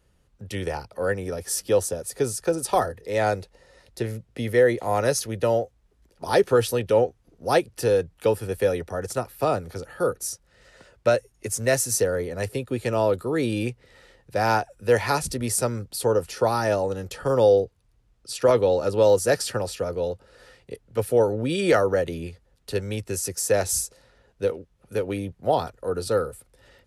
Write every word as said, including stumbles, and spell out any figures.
do that, or any like skill sets, because because it's hard. And to be very honest, we don't, I personally don't like to go through the failure part. It's not fun because it hurts, but it's necessary. And I think we can all agree that there has to be some sort of trial and internal struggle as well as external struggle before we are ready to meet the success that that we want or deserve.